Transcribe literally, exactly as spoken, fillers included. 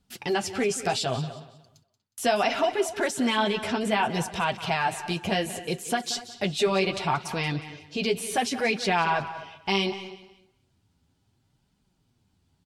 and that's pretty special. So I hope his personality comes out in this podcast because it's such a joy to talk to him. He did such a great job, and